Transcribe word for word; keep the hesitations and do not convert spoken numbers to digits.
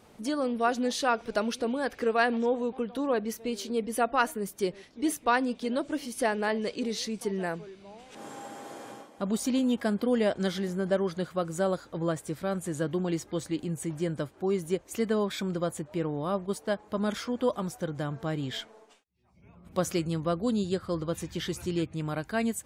Делаем важный шаг, потому что мы открываем новую культуру обеспечения безопасности. Без паники, но профессионально и решительно. Об усилении контроля на железнодорожных вокзалах власти Франции задумались после инцидента в поезде, следовавшем двадцать первого августа по маршруту Амстердам-Париж. В последнем вагоне ехал двадцатишестилетний марокканец,